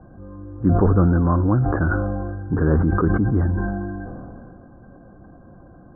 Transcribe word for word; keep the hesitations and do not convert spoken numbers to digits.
du bourdonnement lointain de la vie quotidienne.